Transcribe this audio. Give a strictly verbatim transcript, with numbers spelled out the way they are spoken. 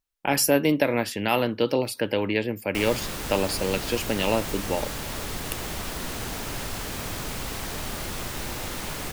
Ha estat internacional en totes les categories inferiors de la selecció espanyola de futbol.